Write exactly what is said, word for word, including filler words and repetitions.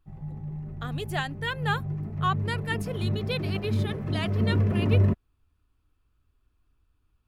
আমি জানতাম না আপনার কাছে লিমিটেড এডিশন প্ল্যাটিনাম ক্রেডিট